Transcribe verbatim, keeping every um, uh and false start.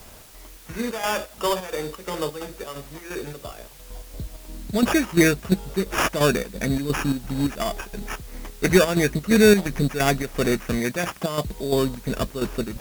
To do that, go ahead and click on the link down here in the bio. Once you're here, click Get Started, and you will see these options. If you're on your computer, you can drag your footage from your desktop, or you can upload footage